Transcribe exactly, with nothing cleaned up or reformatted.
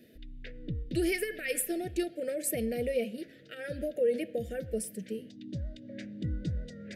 দুহেজাৰ বাইছ চনত তেওঁ পুনৰ চেন্নাইলৈ আহি আৰম্ভ কৰিলে পঢ়াৰ প্ৰস্তুতি।